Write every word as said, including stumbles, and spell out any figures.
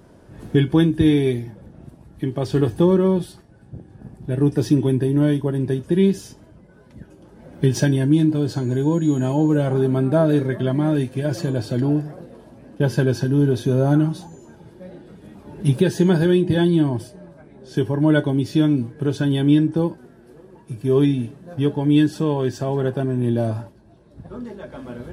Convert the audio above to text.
El puente en Paso Los Toros, la ruta cincuenta y nueve y cuarenta y tres, el saneamiento de San Gregorio, una obra demandada y reclamada y que hace a la salud, que hace a la salud de los ciudadanos, y que hace más de veinte años se formó la Comisión Pro Saneamiento y que hoy dio comienzo a esa obra tan anhelada. ¿Dónde es la cámara?